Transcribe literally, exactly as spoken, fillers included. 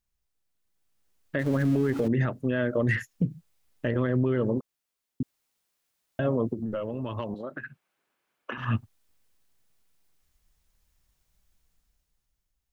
hai không hai không còn đi học nha, còn hai không hai không là vẫn mà cuộc đời vẫn màu hồng á.